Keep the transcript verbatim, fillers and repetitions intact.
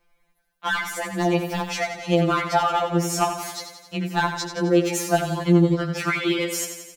I said that if you check me and my data was soft, in fact the weakest level in more than three years.